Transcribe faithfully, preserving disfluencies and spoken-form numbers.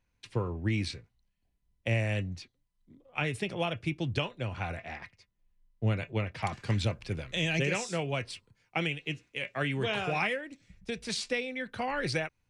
for a reason. And I think a lot of people don't know how to act when a, when a cop comes up to them. And I they guess, don't know what's, I mean, it, are you required well, to, to stay in your car? Is that